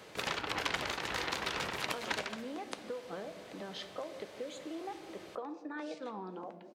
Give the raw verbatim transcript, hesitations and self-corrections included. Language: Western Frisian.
As we neat dogge, dan skoot de kustline de kant nei it lân op.